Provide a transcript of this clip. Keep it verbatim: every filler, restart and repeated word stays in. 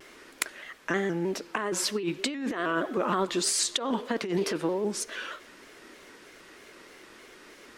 And as we do that, I'll just stop at intervals,